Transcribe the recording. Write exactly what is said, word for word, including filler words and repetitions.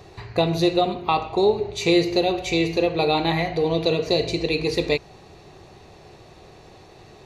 कम से कम आपको छः तरफ छः तरफ लगाना है, दोनों तरफ से अच्छी तरीके से पैक